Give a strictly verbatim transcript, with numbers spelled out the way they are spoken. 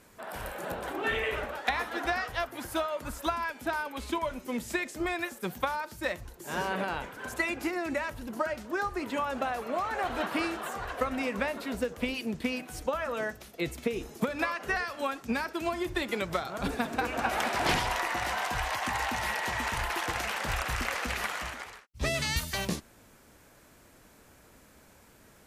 After that episode, the slime time was shortened from six minutes to five seconds. Uh-huh. Stay tuned. After the break, we'll be joined by one of the Petes from The Adventures of Pete and Pete. Spoiler, it's Pete. But not that one. Not the one you're thinking about.